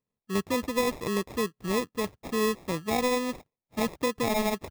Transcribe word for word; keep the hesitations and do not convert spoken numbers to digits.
look into this, and it's a great gift tool for veterans, high school grads,